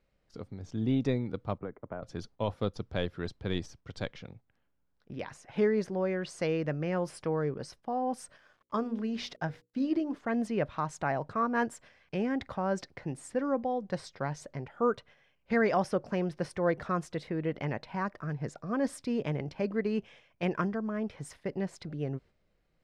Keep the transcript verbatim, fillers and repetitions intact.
of misleading the public about his offer to pay for his police protection. Yes, Harry's lawyers say the Mail's story was false, unleashed a feeding frenzy of hostile comments, and caused considerable distress and hurt. Harry also claims the story constituted an attack on his honesty and integrity and undermined his fitness to be in